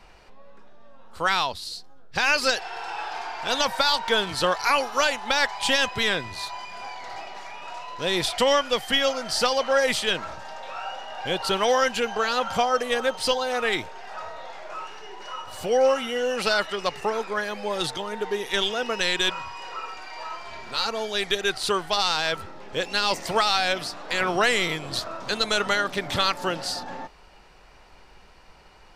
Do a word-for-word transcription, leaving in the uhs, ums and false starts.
Kraus has it, and the Falcons are outright M A C champions. They storm the field in celebration. It's an orange and brown party in Ypsilanti. Four years after the program was going to be eliminated, not only did it survive, it now thrives and reigns in the Mid-American Conference.